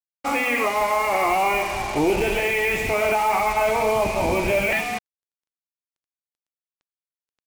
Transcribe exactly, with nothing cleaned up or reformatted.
उजलेश्वराय मुरले